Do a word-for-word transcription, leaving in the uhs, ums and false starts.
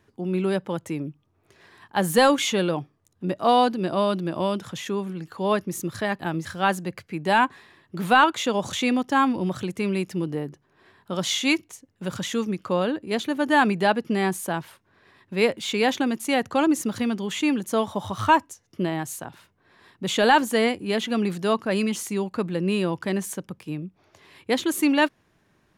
ומילוי הפרטים. אז זהו שלא. מאוד מאוד מאוד חשוב לקרוא את מסמכי המכרז בקפידה, כבר כשרוכשים אותם ומחליטים להתמודד. ראשית וחשוב מכל, יש לוודא עמידה בתנאי הסף, ושיש למציע את כל המסמכים הדרושים לצורך הוכחת תנאי הסף. בשלב זה יש גם לבדוק האם יש סיור קבלני או כנס ספקים. יש לשים לב